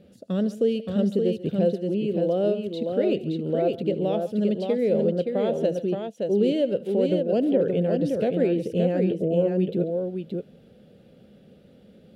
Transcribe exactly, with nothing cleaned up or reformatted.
honestly come honestly, to this because, to this we, because love we to love create. We love create. to get we lost in the material. In the process, we process, live we for live the wonder for the in our discoveries, in our discoveries and, and or we do it. Or we do it